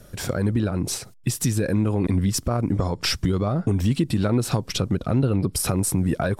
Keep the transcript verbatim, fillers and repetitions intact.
für eine Bilanz. Ist diese Änderung in Wiesbaden überhaupt spürbar? Und wie geht die Landeshauptstadt mit anderen Substanzen wie Alkohol